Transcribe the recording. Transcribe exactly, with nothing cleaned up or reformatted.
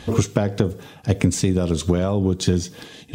perspective, I can see that as well, which is